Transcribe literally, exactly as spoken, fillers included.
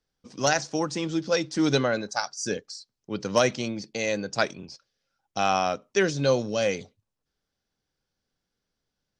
last four teams we played, two of them are in the top six with the Vikings and the Titans. Uh, there's no way